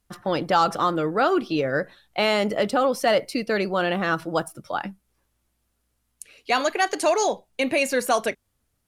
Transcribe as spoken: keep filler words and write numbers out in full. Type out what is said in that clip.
point dogs on the road here, and a total set at two thirty-one and a half. What's the play? Yeah, I'm looking at the total in Pacers Celtics.